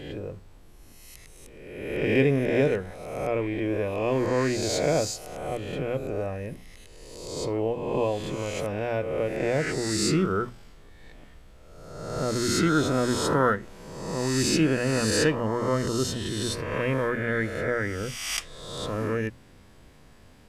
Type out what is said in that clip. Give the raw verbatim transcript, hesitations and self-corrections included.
do them. Getting them together. How do we do that? Well, we've already discussed how to set up the Valiant, so we won't dwell too much on that, but the actual receiver, uh, the receiver is another story. When we receive an A M signal, we're going to listen to just a plain ordinary carrier, so I'm going to